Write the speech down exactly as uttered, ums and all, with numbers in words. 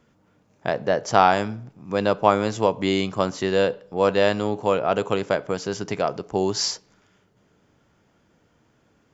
at that time when the appointments were being considered were there no other qualified persons to take up the posts